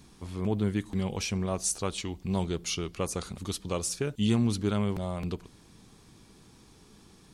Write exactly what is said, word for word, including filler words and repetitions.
W młodym wieku miał osiem lat, stracił nogę przy pracach w gospodarstwie i jemu zbieramy na do